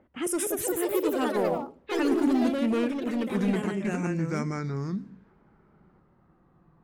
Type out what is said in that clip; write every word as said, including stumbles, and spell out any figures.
하소 섭섭하기도 하고 하는 그런 느낌을 우리는 받습니다만은